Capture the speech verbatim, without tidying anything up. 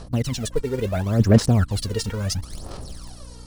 My attention was quickly riveted by a large red star close to the distant horizon.